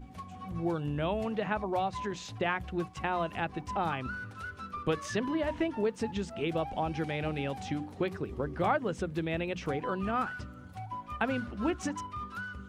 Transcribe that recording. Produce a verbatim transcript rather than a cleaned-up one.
were known to have a roster stacked with talent at the time. But simply, I think Whitsitt just gave up on Jermaine O'Neal too quickly, regardless of demanding a trade or not. I mean, Whitsitt's